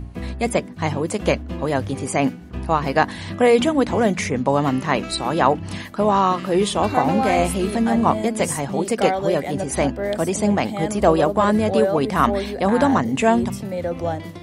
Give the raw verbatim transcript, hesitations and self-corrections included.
一直係好積極，好有建設性。佢話係噶，佢哋將會討論全部嘅問題，所有。佢話佢所講嘅氣氛音樂一直係好積極，好有建設性。嗰啲聲明，佢知道有關呢一啲會談，有好多文章。